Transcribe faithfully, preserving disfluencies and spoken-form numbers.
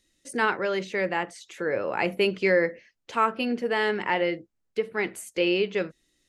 It's not really sure that's true. I think you're talking to them at a different stage of